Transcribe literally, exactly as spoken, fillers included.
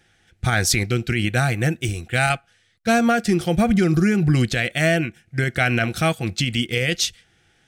ผ่านเสียงดนตรีได้นั่นเองครับการมาถึงของภาพยนตร์เรื่อง Blue Giant โดยการนำเข้าของ จี ดี เอช